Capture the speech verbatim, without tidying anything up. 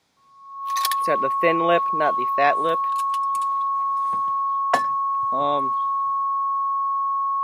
It's got the thin lip, not the fat lip. Um,